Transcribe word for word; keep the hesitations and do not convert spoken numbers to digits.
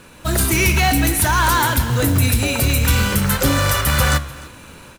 Sigue pensando en ti.